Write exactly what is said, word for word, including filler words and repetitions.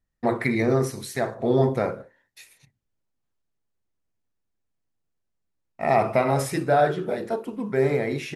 uma criança, você aponta, ah, tá na cidade, vai tá tudo bem. Aí